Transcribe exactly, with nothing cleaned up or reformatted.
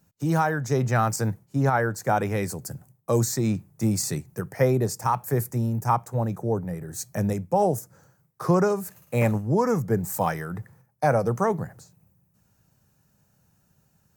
He hired Jay Johnson. He hired Scotty Hazelton. O C, D C. They're paid as top fifteen, top twenty coordinators, and they both could have and would have been fired at other programs.